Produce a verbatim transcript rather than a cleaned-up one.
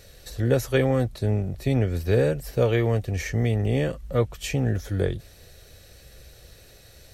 Tella tɣiwant n Tinebdar, taɣiwant n Cmini akked Cinleflay.